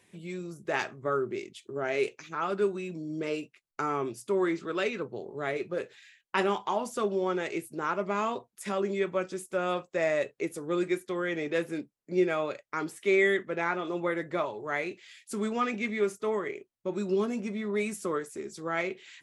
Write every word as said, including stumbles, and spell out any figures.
use that verbiage, right? How do we make um, stories relatable, right? But I don't also want to, it's not about telling you a bunch of stuff that it's a really good story and it doesn't, you know, I'm scared, but I don't know where to go, right? So we want to give you a story, but we want to give you resources, right?